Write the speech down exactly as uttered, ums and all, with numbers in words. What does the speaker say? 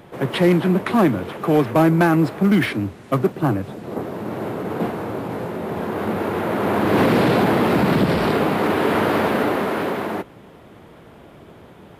a change in the climate caused by man's pollution of the planet.